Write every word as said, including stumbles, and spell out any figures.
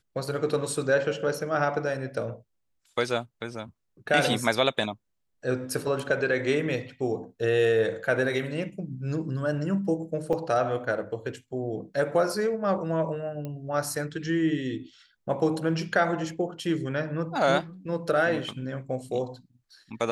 Considerando que eu tô no Sudeste, acho que vai ser mais rápido ainda, então. Pois é, pois é. Cara, Enfim, mas vale a pena. eu- você falou de cadeira gamer, tipo, é, cadeira gamer nem, é com- não, não é nem um pouco confortável, cara, porque, tipo, é quase uma, uma- um, um assento de, uma poltrona de carro de esportivo, né? Não, Ah, não, não é. traz nenhum conforto. Um